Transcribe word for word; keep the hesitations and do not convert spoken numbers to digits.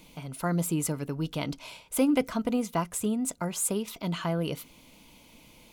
and pharmacies over the weekend, saying the company's vaccines are safe and highly effective.